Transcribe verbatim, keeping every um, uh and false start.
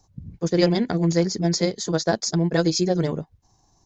Posteriorment, alguns d'ells van ser subhastats amb un preu d'eixida d'un euro.